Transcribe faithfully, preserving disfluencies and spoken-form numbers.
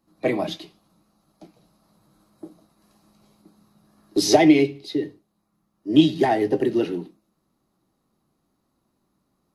примашки. Заметьте, не я это предложил.